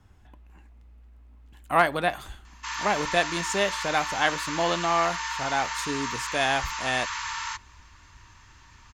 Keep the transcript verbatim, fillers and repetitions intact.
All right, with that, all right, with that being said, shout out to Iverson Molinar. Shout out to the staff at